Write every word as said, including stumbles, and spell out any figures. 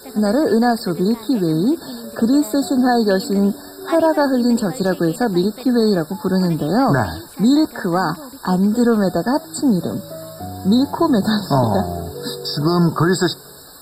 하나를 은하수 밀키웨이, 그리스 신화의 여신 헤라가 흘린 젖이라고 해서 밀키웨이라고 부르는데요. 네. 밀크와 안드로메다가 합친 이름 밀코메다입니다. 어, 지금 그리스